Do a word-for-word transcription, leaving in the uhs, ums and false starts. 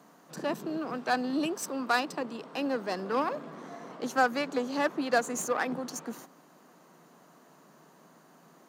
treffen und dann linksrum weiter die enge Wendung. Ich war wirklich happy, dass ich so ein gutes Gefühl